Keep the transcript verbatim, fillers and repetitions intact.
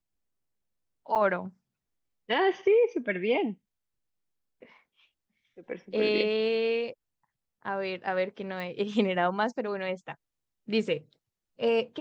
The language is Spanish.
Oro. Ah, sí, súper bien. Súper, súper bien. Eh, a ver, a ver que no he, he generado más, pero bueno, esta. Dice, eh,